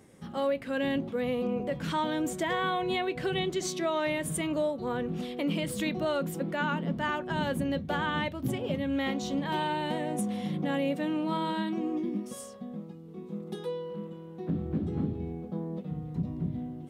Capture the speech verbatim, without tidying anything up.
Oh, we couldn't bring the columns down, yeah, we couldn't destroy a single one. And history books forgot about us, and the Bible didn't mention us, not even once.